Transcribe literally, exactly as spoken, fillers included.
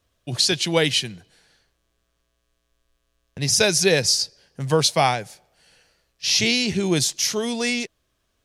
situation. And he says this in verse five, she who is truly